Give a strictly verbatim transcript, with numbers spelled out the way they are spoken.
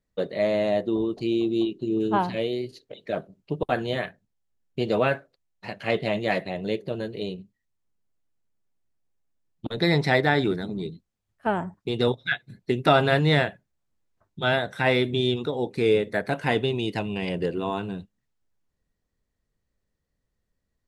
เปิดแอร์ดูทีวีคือใช้ค่ะใช้กับทุกวันเนี้ยเพียงแต่ว่าใครแผงใหญ่แผงเล็กเท่านั้นเองมันก็ยังใช้ได้อยู่นะคุณหญิงเพีค่ะยงแต่ว่าถึงตอนนั้นเนี่ยมาใครมีมันก็โอเคแต่ถ้าใครไม่มีทำไงอะเดือดร้อนอะ